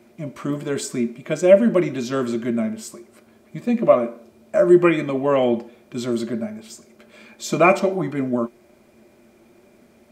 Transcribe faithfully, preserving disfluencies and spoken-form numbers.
improve their sleep, because everybody deserves a good night of sleep. If you think about it, everybody in the world deserves a good night of sleep. So that's what we've been working on.